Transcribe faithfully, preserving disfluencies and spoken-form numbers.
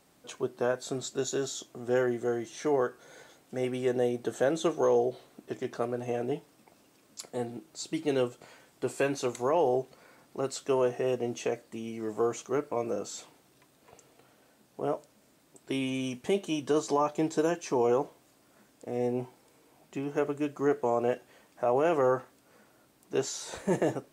with that, since this is very, very short, maybe in a defensive role it could come in handy. And speaking of defensive role, let's go ahead and check the reverse grip on this. Well, the pinky does lock into that choil and do have a good grip on it. However, this